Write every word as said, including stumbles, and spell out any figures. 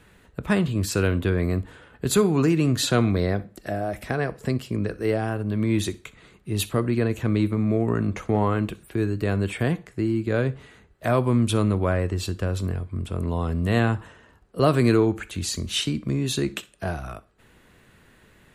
the paintings that I'm doing, and it's all leading somewhere. Uh, I can't help thinking that the art and the music is probably going to come even more entwined further down the track. There you go. Albums on the way. There's a dozen albums online now. Loving it all, producing sheet music. Uh,